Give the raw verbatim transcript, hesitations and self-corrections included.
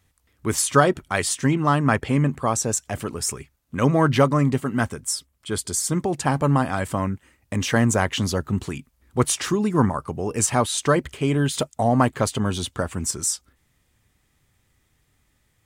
With Stripe, I streamlined my payment process effortlessly. No more juggling different methods. Just a simple tap on my iPhone and transactions are complete. What's truly remarkable is how Stripe caters to all my customers' preferences.